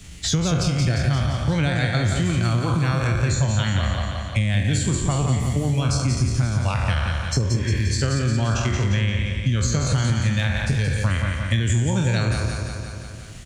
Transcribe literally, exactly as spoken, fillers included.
Sold Out T V dot com. Roman, I, I was doing uh, working out at a place called Nine Mile, and this was probably four months into this kind of lockdown. So if it started in March, April, May, you know, sometime in that uh, frame. And there's a woman that I was